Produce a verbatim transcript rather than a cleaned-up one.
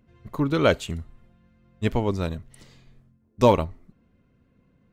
Kurde, lecim. Niepowodzenie. Dobra.